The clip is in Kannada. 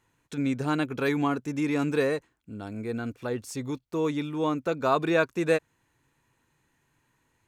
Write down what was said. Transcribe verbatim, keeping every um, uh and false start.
ಇಷ್ಟ್ ನಿಧಾನಕ್ ಡ್ರೈವ್ ಮಾಡ್ತಿದೀರಿ ಅಂದ್ರೆ ನಂಗೆ ನನ್ ಫ್ಲೈಟ್ ಸಿಗುತ್ತೋ ಇಲ್ವೋ ಅಂತ ಗಾಬ್ರಿ ಆಗ್ತಿದೆ.